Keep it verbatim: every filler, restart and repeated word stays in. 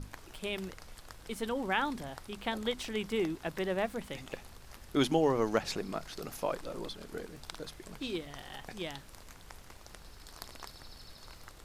Kim is an all-rounder. He can literally do a bit of everything. Yeah. It was more of a wrestling match than a fight, though, wasn't it, really? Let's be honest. Yeah, yeah.